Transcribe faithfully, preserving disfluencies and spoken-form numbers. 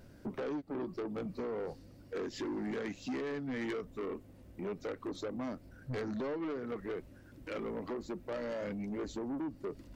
un país con un tormento de eh, seguridad, higiene y otro y otras cosas más, el doble de lo que a lo mejor se paga en ingresos brutos.